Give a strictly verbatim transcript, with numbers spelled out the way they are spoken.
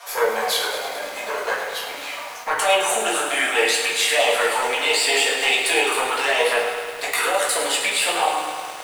Veel mensen een indrukwekkende speech. Martijn Goederen bleef speechschrijver voor ministers en directeuren van bedrijven. De kracht van de speech van Anne